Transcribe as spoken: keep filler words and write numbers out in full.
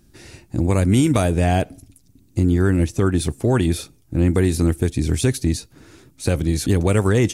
And what I mean by that, and you're in your thirties or forties, and anybody's in their fifties or sixties, seventies, you know, whatever age,